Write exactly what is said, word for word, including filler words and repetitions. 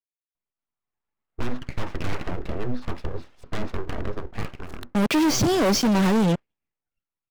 哦，这是新游戏吗？还是已经